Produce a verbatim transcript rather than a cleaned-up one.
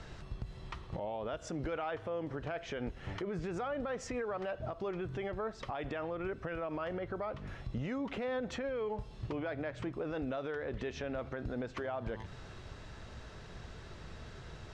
Oh, that's some good iPhone protection. It was designed by C D R O M net, uploaded to Thingiverse. I downloaded it, printed on my MakerBot. You can too. We'll be back next week with another edition of Print the Mystery Object.